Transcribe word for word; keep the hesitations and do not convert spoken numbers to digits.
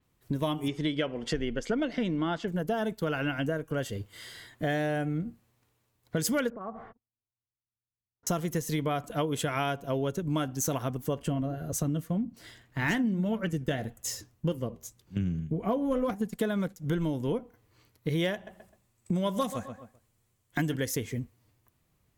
نظام إي ثري قبل كذي، بس لما الحين ما شفنا دايركت ولا اعلان عن دايركت ولا شيء. فالاسبوع اللي طاف صار في تسريبات او اشاعات او ما ادري صراحه بالضبط شلون اصنفهم عن موعد الدايركت بالضبط. مم. واول واحده تكلمت بالموضوع هي موظفه عند بلاي ستيشن